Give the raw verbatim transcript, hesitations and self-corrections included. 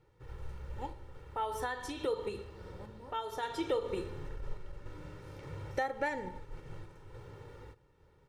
पावसाची टोपी, पावसाची टोपी. टर्बन,